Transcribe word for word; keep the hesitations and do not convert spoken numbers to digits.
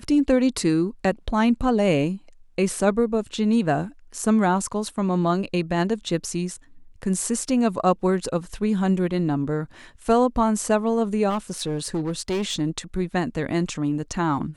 fifteen thirty-two, at Plainpalais, a suburb of Geneva, some rascals from among a band of gypsies, consisting of upwards of three hundred in number, fell upon several of the officers who were stationed to prevent their entering the town.